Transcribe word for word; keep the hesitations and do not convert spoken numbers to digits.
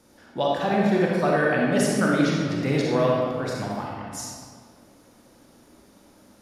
while cutting through the clutter and misinformation in today's world of personal finance.